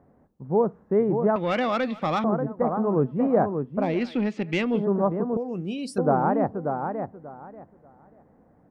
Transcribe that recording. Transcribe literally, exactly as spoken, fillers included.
vocês. E agora é hora de falar hora de tecnologia. tecnologia. Para isso recebemos o nosso colunista da área.